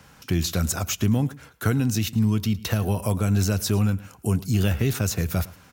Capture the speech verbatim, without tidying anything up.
Stillstandsabstimmung können sich nur die Terrororganisationen und ihre Helfershelfer